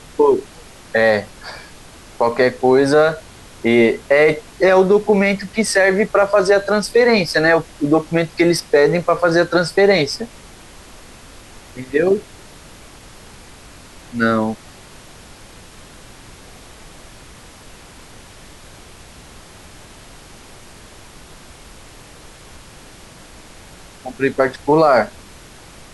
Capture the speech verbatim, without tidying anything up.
É, qualquer coisa, e é, é o documento que serve para fazer a transferência, né? O, o documento que eles pedem para fazer a transferência. Entendeu? Não. Comprei particular.